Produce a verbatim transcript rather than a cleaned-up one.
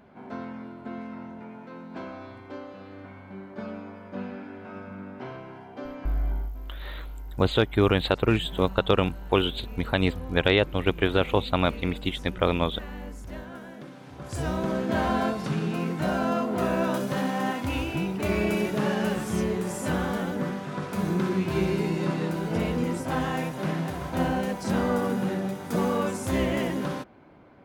Высокий уровень сотрудничества, которым пользуется этот механизм, вероятно, уже превзошел самые оптимистичные прогнозы.